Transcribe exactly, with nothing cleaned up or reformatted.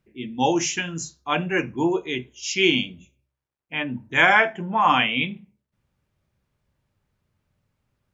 emotions undergo a change, and that mind